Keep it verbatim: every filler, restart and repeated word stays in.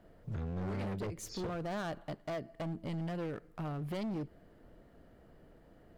Um, We're going to have to explore so. that at, at, at in another uh, venue.